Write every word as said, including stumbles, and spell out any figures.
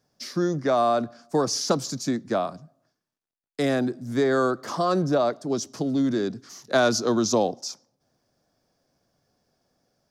true God for a substitute God. And their conduct was polluted as a result.